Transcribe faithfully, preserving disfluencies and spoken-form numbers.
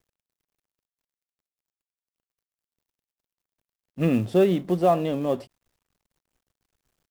嗯，所以不知道你有没有听